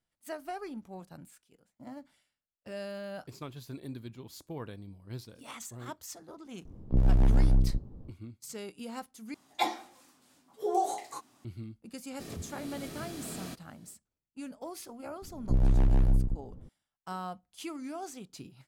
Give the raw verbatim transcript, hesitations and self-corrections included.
It's a very important skill. Yeah? Uh, it's not just an individual sport anymore, is it? Yes, right? Absolutely. Agreed. Mm-hmm. So you have to... Re- mm-hmm. Because you have to try many times sometimes. You also, we are also not teaching at school. Uh, curiosity.